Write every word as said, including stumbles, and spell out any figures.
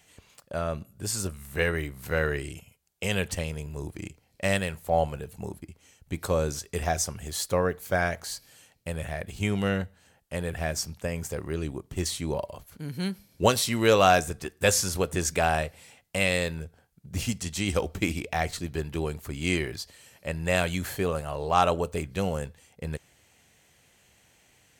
Um, this is a very, very entertaining movie and informative movie because it has some historic facts and it had humor and it had some things that really would piss you off. Mm-hmm. Once you realize that th- this is what this guy and the, the G O P actually been doing for years, and now you feeling a lot of what they doing in the